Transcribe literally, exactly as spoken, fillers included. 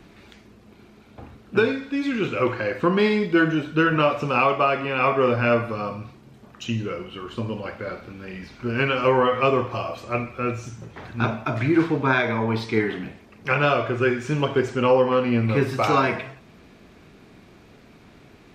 They, these are just okay. For me, they're just, they're not something I would buy again. I would rather have um, Cheetos or something like that than these. And, or other puffs. I, that's, a, a beautiful bag always scares me. I know, because they seem like they spend all their money in the Because it's bag. like,